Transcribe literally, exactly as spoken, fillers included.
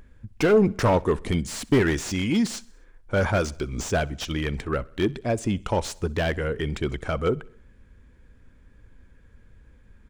"Don't talk of conspiracies," her husband savagely interrupted as he tossed the dagger into the cupboard.